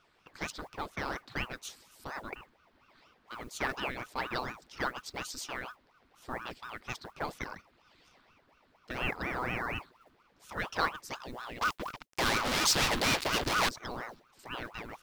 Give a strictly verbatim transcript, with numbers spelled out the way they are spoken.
Custom profile planets forward. And inside there you'll find all the coordinates necessary for making your custom profile. There are three coordinates that you want. There's no fire everything.